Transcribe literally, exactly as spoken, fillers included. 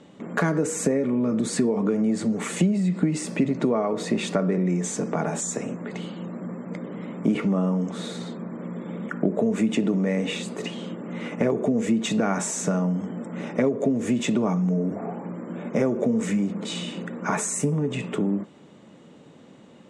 cada célula do seu organismo físico e espiritual se estabeleça para sempre. Irmãos, o convite do Mestre é o convite da ação, é o convite do amor, é o convite, acima de tudo,